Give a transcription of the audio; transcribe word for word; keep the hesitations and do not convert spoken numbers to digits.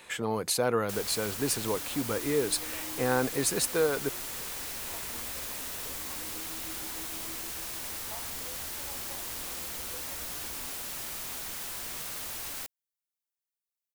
et cetera, that says this is what Cuba is. And is this the, the